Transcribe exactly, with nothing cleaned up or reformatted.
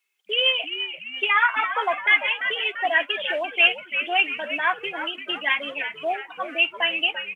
कि क्या आपको लगता है कि इस तरह के शो से जो एक बदलाव की उम्मीद की जा रही है वो हम देख पाएंगे?